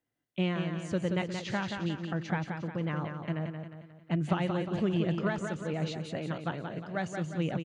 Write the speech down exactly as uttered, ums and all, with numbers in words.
And so the next trash week, our trafficker went out and, uh, and violently, aggressively, I should say, not violently, aggressively